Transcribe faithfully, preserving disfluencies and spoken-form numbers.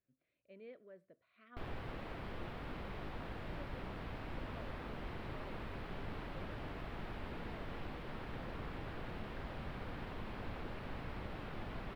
And it was the power.